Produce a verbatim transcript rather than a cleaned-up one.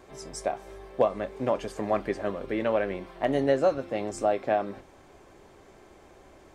and stuff. Well, not just from One Piece homework, but you know what I mean. And then there's other things like, um,